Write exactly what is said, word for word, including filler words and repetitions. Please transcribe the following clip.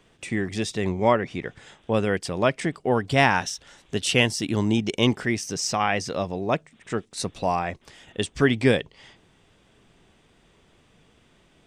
to your existing water heater. Whether it's electric or gas, the chance that you'll need to increase the size of electric supply is pretty good.